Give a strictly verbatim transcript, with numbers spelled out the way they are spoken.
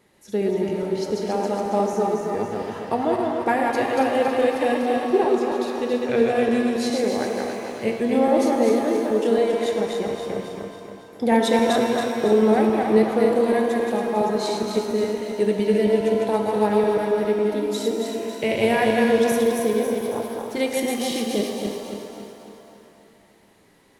Sıra yöneliyor, işte biraz daha fazla alıyor. Ama bence ben hep böyle kendime birazcık Türklerin önerdiği bir şey var. E, üniversiteye hocalara yakış başlamışlar. Gerçekten onlar network olarak çok daha fazla şirketi ya da birilerine çok daha kolay yönler verebildiği için e, eğer bir öncesi seviyesi direkt size bir şirket